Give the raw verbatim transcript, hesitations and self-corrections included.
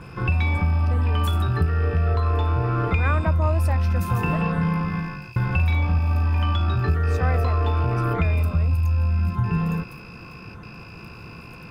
Round up all this extra foam.